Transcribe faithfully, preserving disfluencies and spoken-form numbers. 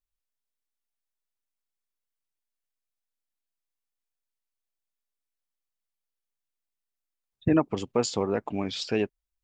Sí, no, por supuesto, ¿verdad? Como dice usted,